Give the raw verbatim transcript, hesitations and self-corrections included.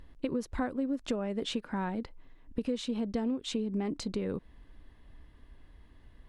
It was partly with joy that she cried, because she had done what she had meant to do.